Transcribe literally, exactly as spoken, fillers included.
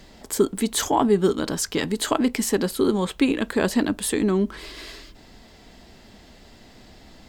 tid. Vi tror, vi ved, hvad der sker. Vi tror, vi kan sætte os ud i vores bil og køre os hen og besøge nogen.